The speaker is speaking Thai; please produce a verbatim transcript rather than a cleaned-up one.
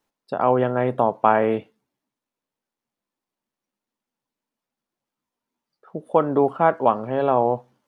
จะเอายังไงต่อไปทุกคนดูคาดหวังให้เรา